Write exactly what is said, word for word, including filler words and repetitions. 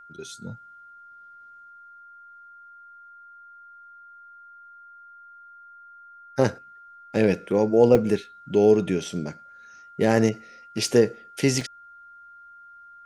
öncesinden. Heh, evet, o olabilir. Doğru diyorsun bak. Yani işte fizik